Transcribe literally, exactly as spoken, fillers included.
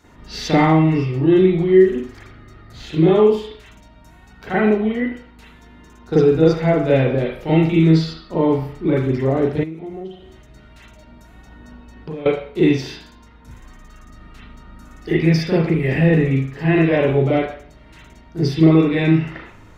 Sounds really weird. Smells kind of weird because it does have that, that funkiness of like the dry paint almost. But it's, it gets stuck in your head and you kind of got to go back and smell it again